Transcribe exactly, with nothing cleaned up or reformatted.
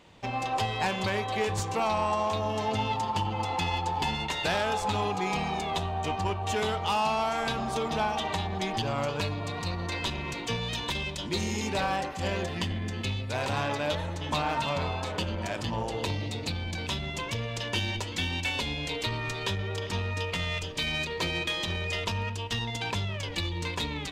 And make it strong. There's no need to put your arms around me, darling. Need I tell you that I left my heart at home?